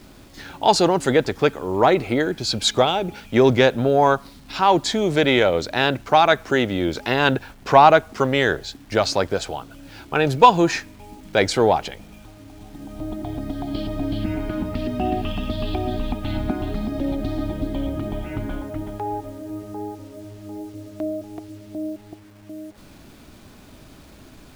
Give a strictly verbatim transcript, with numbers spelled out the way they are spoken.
Also, don't forget to click right here to subscribe. You'll get more how-to videos and product previews and product premieres just like this one. My name's Bahush. Thanks for watching.